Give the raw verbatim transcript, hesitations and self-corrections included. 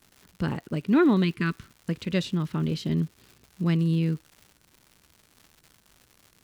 But like normal makeup, like traditional foundation, when you